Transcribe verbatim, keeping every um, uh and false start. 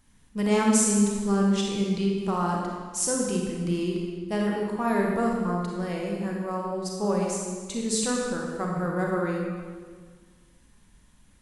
Madame seemed plunged in deep thought, so deep indeed that it required both Montalais and Raoul's voice to disturb her from her reverie.